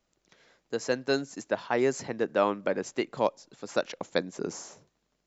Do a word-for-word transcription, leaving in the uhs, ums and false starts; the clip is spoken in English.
the sentence is the highest handed down by the State Courts for such offences